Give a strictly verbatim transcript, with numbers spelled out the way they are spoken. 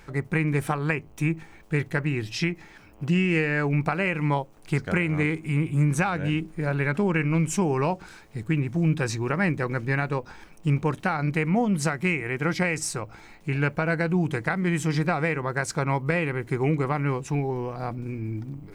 che prende Falletti, per capirci, di eh, un Palermo che Scala, prende Inzaghi eh. allenatore, non solo, e quindi punta sicuramente a un campionato importante. Monza che retrocesso, il paracadute, cambio di società, vero, ma cascano bene perché comunque vanno su, um,